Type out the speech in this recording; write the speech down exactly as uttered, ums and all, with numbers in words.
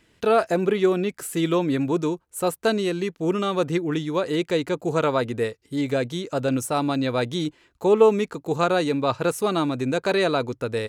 Intraembryonic coelom ಎಂಬುದು ಸಸ್ತನಿಯಲ್ಲಿ ಪೂರ್ಣಾವಧಿ ಉಳಿಯುವ ಏಕೈಕ ಕುಹರವಾಗಿದೆ, ಹೀಗಾಗಿ ಅದನ್ನು ಸಾಮಾನ್ಯವಾಗಿ ಕೋಲೋಮಿಕ್ ಕುಹರ ಎಂಬ ಹ್ರಸ್ವನಾಮದಿಂದ ಕರೆಯಲಾಗುತ್ತದೆ.